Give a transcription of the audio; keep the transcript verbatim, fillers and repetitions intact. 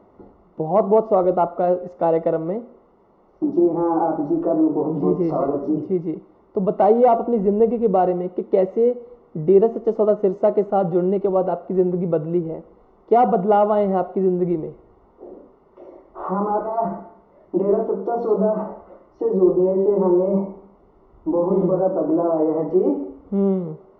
बहुत बहुत स्वागत आपका इस कार्यक्रम में। जी हाँ, आप जी का भी बहुत बहुत स्वागत जी। जी जी तो बताइए आप अपनी जिंदगी के बारे में कि कैसे डेरा सच्चा सौदा सिरसा के साथ जुड़ने के बाद आपकी जिंदगी बदली है, क्या बदलाव आए हैं आपकी जिंदगी में? हमारा डेरा सच्चा सौदा से जुड़ने से हमें बहुत बड़ा बदलाव आया है जी। हम्म